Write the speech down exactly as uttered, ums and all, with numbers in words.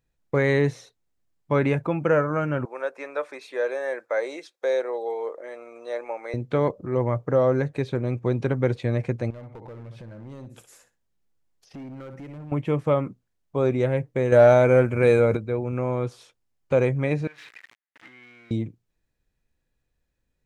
Pues podrías comprarlo en alguna tienda oficial en el país, pero en el momento lo más probable es que solo encuentres versiones que tengan poco almacenamiento. Si no tienes mucho fan, podrías esperar alrededor de unos tres meses y